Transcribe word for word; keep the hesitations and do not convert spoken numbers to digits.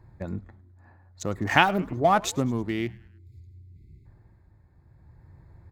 And so if you haven't watched the movie,